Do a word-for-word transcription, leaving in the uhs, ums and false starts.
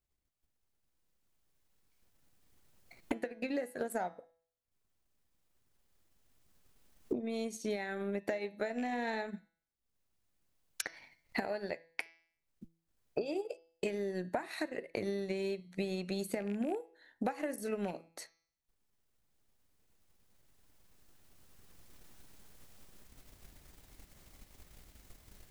انت بتجيب لي اسئله صعبه. ماشي يا عم، طيب انا هقول لك. ايه البحر اللي بي بيسموه بحر الظلمات؟